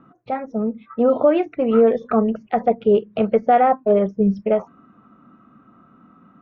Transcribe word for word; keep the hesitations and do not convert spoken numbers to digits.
Jansson dibujó y escribió los cómics hasta que empezara a perder su inspiración.